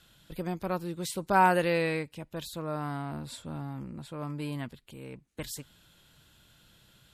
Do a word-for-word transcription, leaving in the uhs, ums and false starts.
perché abbiamo parlato di questo padre che ha perso la sua, la sua bambina perché perseguita